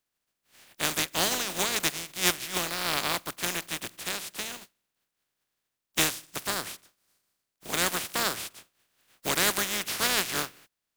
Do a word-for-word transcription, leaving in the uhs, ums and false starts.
And the only way that he gives you and I an opportunity to test him is the first. Whatever's first. Whatever you treasure